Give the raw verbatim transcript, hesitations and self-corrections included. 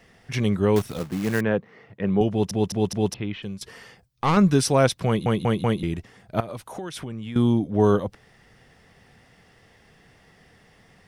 burgeoning growth of the internet and mobile mutations. On this last point, point, point, point, uh, of course, when you were a